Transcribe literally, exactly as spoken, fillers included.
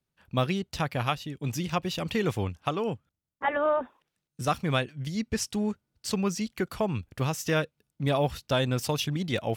Marie Takahashi und sie habe ich am Telefon. Hallo. Hallo. Sag mir mal, wie bist du zur Musik gekommen? Du hast ja mir auch deine Social Media auf